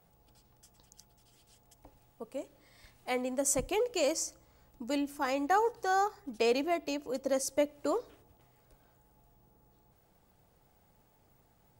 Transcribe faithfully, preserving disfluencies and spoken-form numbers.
Okay. And in the second case, we will find out the derivative with respect to